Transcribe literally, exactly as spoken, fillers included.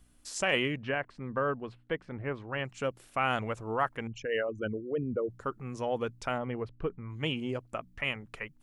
Say, Jackson Bird was fixing his ranch up fine with rocking chairs and window curtains all the time he was putting me up the pancake